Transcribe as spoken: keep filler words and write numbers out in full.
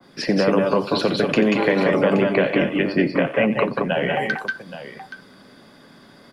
Sinaro, profesor de Química Inorgánica y Física en Copenhague.